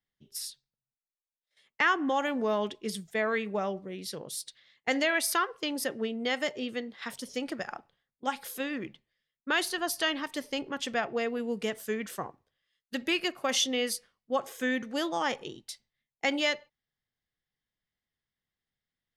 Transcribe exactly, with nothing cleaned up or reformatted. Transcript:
Our modern world is very well resourced, and there are some things that we never even have to think about, like food. Most of us don't have to think much about where we will get food from. The bigger question is, what food will I eat? And yet,